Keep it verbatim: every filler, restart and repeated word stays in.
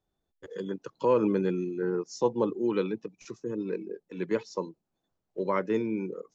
الانتقال من الصدمة الأولى اللي أنت بتشوف فيها اللي اللي بيحصل، وبعدين